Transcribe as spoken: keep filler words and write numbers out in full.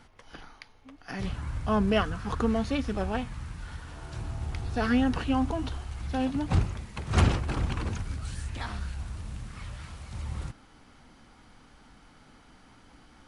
Allez. Oh merde, faut recommencer, c'est pas vrai. Ça a rien pris en compte, sérieusement.